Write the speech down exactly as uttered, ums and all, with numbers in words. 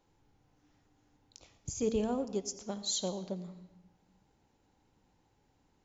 сериал детство шелдона